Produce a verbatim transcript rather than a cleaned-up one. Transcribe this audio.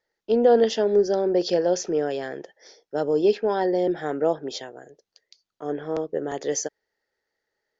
این دانشآموزان به کلاس میآیند و با یک معلم همراه میشوند. آنها به مدرسه